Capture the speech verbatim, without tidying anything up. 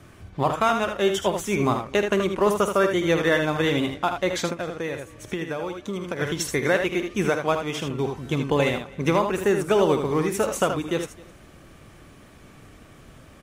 Warhammer Age of Sigmar – это не просто стратегия в реальном времени, а экшен-эр ти эс с передовой кинематографической графикой и захватывающим дух геймплеем, где вам предстоит с головой погрузиться в события